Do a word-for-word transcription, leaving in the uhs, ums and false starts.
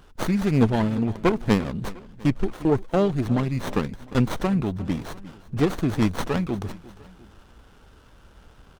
Seizing the viol with both hands, he put forth all his mighty strength and strangled the beast, just as he had strangled the